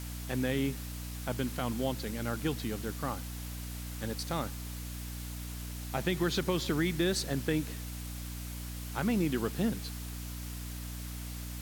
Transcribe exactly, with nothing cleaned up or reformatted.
and they have been found wanting and are guilty of their crime. And it's time. I think we're supposed to read this and think, I may need to repent.